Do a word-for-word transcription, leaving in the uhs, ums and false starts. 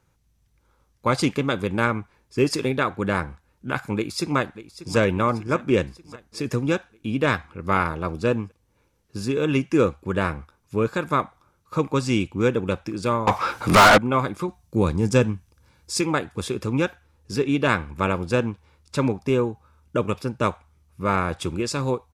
Quá trình cách mạng Việt Nam dưới sự lãnh đạo của Đảng đã khẳng định sức mạnh rời non lấp biển, sự thống nhất ý Đảng và lòng dân. Giữa lý tưởng của Đảng với khát vọng không có gì quý hơn độc lập tự do và ấm no hạnh phúc của nhân dân, sức mạnh của sự thống nhất giữa ý Đảng và lòng dân trong mục tiêu độc lập dân tộc và chủ nghĩa xã hội